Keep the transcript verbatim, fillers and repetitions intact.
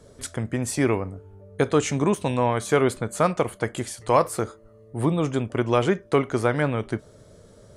скомпенсированы. Это очень грустно, но сервисный центр в таких ситуациях вынужден предложить только замену этой